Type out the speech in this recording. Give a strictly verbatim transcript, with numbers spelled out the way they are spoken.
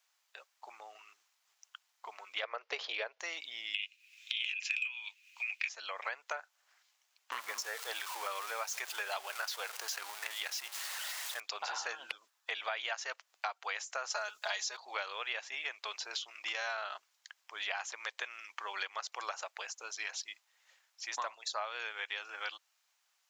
como un como un diamante gigante y, y él se lo como que se lo renta porque uh-huh. el jugador de básquet le da buena suerte según él y así. Entonces ah. él, él va y hace apuestas a, a ese jugador y así. Entonces un día pues ya se meten problemas por las apuestas y así. Sí está oh. muy suave, deberías de verlo.